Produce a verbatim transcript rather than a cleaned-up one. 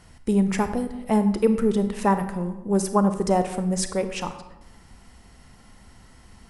The intrepid and imprudent Fannicot was one of the dead from this grape-shot.